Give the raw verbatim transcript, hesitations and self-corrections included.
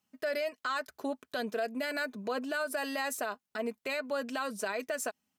तरेन आज खूब तंत्रज्ञानांत बदलाव जाल्ले आसा आनी ते बदलाव जायत आसा.